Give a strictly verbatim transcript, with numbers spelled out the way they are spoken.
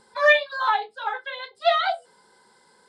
Green lights are fantastic!